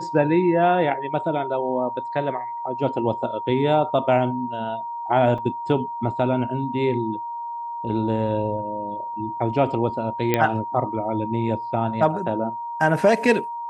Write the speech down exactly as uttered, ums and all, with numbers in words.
بالنسبة لي يعني مثلا لو بتكلم عن الحاجات الوثائقية، طبعا آه، بالتوب مثلا عندي ال- ال- الحاجات الوثائقية عن الحرب العالمية الثانية طب مثلا. انا فاكر